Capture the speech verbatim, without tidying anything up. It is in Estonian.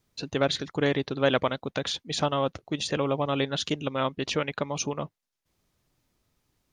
ja värskelt kureeritud väljapanekuteks, mis annavad kunstielule vanalinnas kindlama ja ambitsioonikama suuna.